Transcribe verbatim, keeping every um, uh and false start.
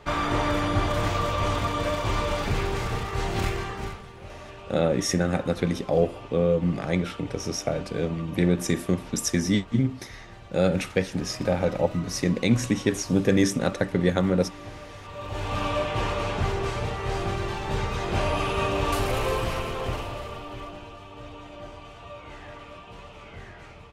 Äh, ist sie dann halt natürlich auch ähm, eingeschränkt. Das ist halt ähm, W M C fünf bis C sieben. Äh, entsprechend ist sie da halt auch ein bisschen ängstlich jetzt mit der nächsten Attacke. Wir haben ja das